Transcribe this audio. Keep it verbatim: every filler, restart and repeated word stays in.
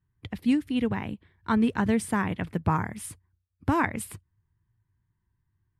a few feet away on the other side of the bars. Bars?